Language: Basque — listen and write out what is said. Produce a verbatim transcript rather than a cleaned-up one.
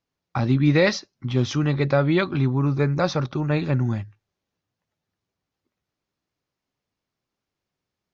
Adibidez, Josunek eta biok liburu-denda sortu nahi genuen.